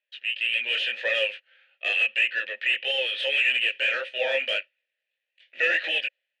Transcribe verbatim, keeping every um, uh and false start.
speaking English in front of uh, a big group of people is only going to get better for him, but very cool to